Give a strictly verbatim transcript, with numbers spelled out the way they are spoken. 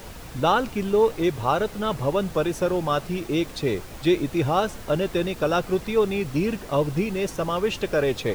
લાલ કિલ્લો એ ભારતના ભવન પરિસરોમાંથી એક છે જે ઇતિહાસ અને તેની કલાકૃતિઓની દીર્ઘ અવધિને સમાવિષ્ટ કરે છે.